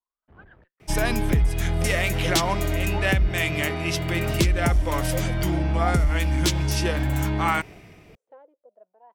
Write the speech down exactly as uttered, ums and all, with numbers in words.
Sandwich wie ein Clown in der Menge. Ich bin hier der Boss, du nur ein Hündchen.